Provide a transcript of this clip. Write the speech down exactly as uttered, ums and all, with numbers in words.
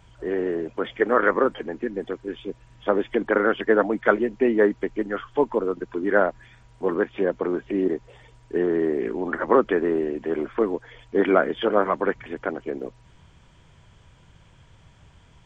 eh, pues que no rebrote, ¿me entiendes? Entonces, eh, sabes que el terreno se queda muy caliente y hay pequeños focos donde pudiera volverse a producir eh, un rebrote de, del fuego. Es la, son las labores que se están haciendo.